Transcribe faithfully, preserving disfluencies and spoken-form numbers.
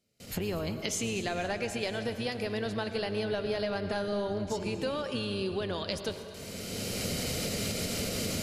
Frío, ¿eh? Sí, la verdad que sí, ya nos decían que menos mal que la niebla había levantado un poquito, sí. Y bueno, esto